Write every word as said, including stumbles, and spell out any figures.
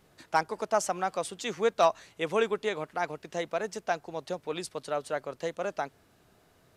तांको कथा सामना को आसुची हुए तो एभली गोटे घटना घटी थाई पारे जे तांको मध्य पुलिस पचराउचरा करथाई पारे।